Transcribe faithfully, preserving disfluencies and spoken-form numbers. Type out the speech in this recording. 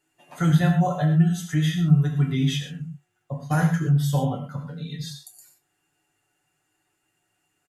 For example, administration and liquidation apply to insolvent companies.